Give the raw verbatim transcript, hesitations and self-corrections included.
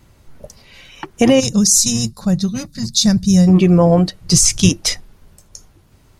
Elle est aussi quadruple championne du monde de skeet.